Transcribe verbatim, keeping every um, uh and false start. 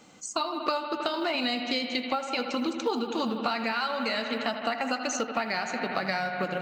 Só o banco também, né? Que, tipo assim, eu tudo, tudo, tudo. Pagar aluguel, a gente até casar a pessoa pagar, se eu pagar por outra